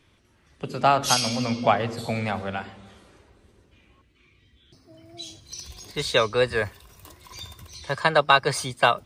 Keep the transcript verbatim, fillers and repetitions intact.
不知道它能不能拐一只公鸟回来。是小鸽子，它看到八哥洗澡，